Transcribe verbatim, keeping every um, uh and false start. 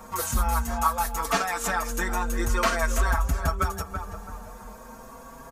I like your glass house, nigga. Get your ass out. About the